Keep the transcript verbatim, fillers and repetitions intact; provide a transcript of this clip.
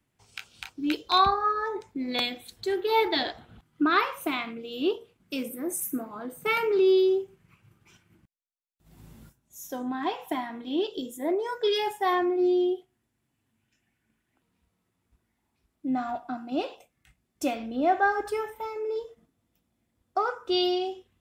We all live together. My family is a small family. So my family is a nuclear family. Now Amit, tell me about your family. Okay.